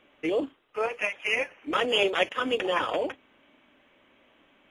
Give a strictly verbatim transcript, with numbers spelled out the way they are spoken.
You? Good, thank you. My name, I come in now.